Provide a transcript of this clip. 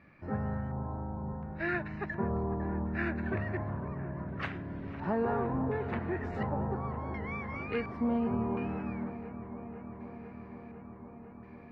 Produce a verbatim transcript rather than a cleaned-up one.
Hello, it's me.